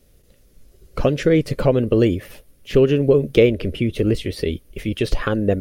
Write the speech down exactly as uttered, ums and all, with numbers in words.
Contrary to common belief, children won't gain computer literacy if you just hand them